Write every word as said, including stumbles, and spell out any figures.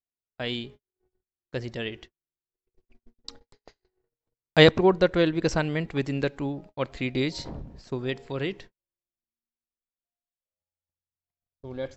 I consider it. I upload the twelve week assignment within the two or three days, so wait for it. So let's